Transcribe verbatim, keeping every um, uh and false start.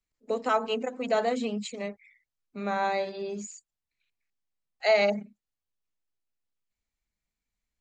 botar alguém pra cuidar da gente, né? Mas é,